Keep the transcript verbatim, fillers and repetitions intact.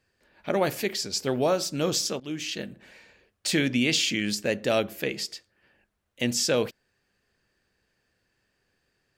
How do I fix this? There was no solution to the issues that Doug faced. And so